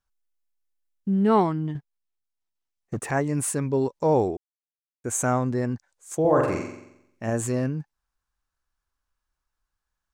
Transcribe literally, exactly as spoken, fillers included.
Non. Italian symbol O, the sound in forty, as in